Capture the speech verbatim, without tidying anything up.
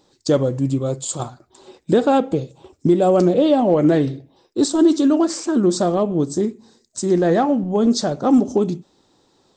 tša badudi ba Tshwane. Le gape melawana e ya gona e e swanetše le go hlalosa gabotse tsela ya go bontšha ka mokgwa